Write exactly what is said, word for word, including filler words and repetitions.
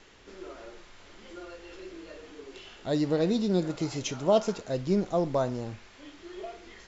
а евровидение две тысячи двадцать один албания